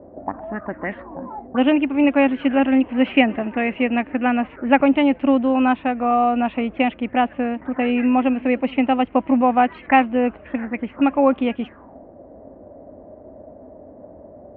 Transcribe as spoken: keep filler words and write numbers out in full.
Tak, to też tak. Dożynki powinny kojarzyć się dla rolników ze świętem. To jest jednak dla nas zakończenie trudu naszego, naszej ciężkiej pracy. Tutaj możemy sobie poświętować, popróbować. Każdy przywiózł jakieś smakołyki, jakieś